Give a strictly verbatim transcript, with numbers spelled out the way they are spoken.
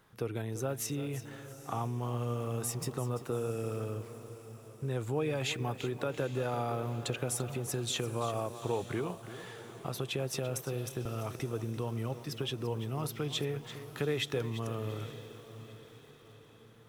de organizații. Am simțit la un dat nevoia și maturitatea de a încerca să înființez ceva propriu. Asociația asta este activă din două mii optsprezece două mii nouăsprezece. Creștem